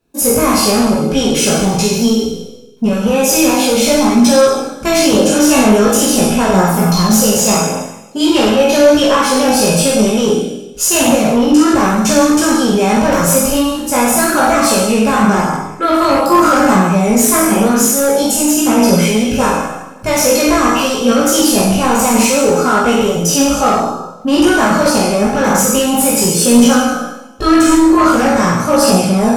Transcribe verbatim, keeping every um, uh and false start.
此大选舞弊手段之一。纽约虽然是深蓝州，但是也出现了邮寄选票的反常现象。以纽约州第二十六选区为例，现任民主党州众议员布朗斯汀在三号大选日当晚落后共和党人萨凯洛斯一千七百九十一票，但随着大批邮寄选票在十五号被点清后，民主党候选人布朗斯汀自己宣称，多出共和党候选人